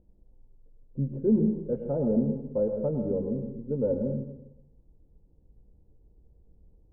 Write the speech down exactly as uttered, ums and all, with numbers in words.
Die Krimis erscheinen bei Pandion Zimmern.